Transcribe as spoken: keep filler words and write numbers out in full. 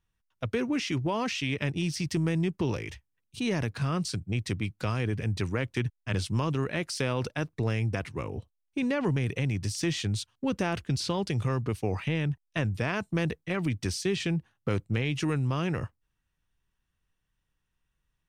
A bit wishy-washy and easy to manipulate, he had a constant need to be guided and directed, and his mother excelled at playing that role. He never made any decisions without consulting her beforehand, and that meant every decision, both major and minor.